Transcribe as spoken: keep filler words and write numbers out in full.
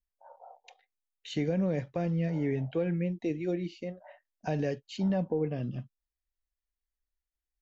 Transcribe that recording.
Llegó a Nueva España y eventualmente dio origen a la China poblana.